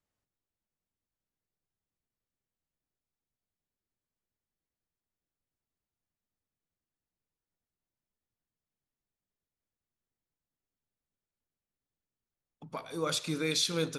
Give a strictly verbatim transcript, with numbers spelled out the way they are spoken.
Opa, eu acho que a ideia é excelente.